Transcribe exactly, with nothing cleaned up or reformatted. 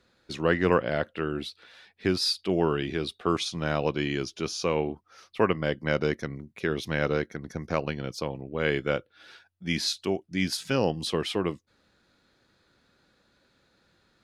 These regular actors, his story, his personality is just so sort of magnetic and charismatic and compelling in its own way that these sto- these films are sort of